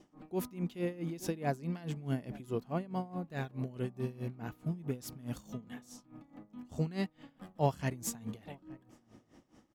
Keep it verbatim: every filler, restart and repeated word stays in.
گفتیم که یه سری از این مجموعه اپیزودهای ما در مورد مفهومی به اسم خونه است. خونه آخرین سنگره.